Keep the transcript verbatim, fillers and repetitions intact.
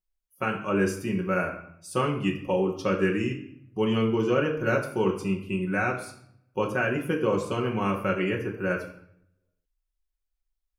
فن آلستین و سانگیت پاول چادری، بنیانگذار پلتفورم تینکینگ لبز، با تعریف داستان موفقیت پلتفورم